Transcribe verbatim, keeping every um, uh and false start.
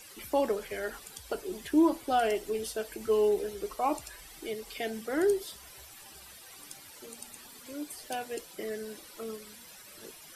photo here. But to apply it, we just have to go in the crop in Ken Burns. Let's have it in um,